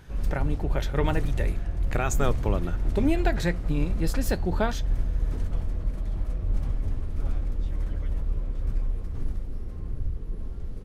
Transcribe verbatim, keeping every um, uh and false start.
Správný kuchař. Romane, vítej. Krásné odpoledne. To mě jen tak řekni, jestli se kuchař...